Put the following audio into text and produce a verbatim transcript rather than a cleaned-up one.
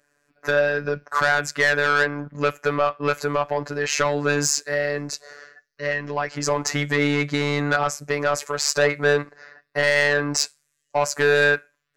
the the crowds gather and lift them up, lift him up onto their shoulders, and and like he's on T V again, asked, being asked for a statement, and Oscar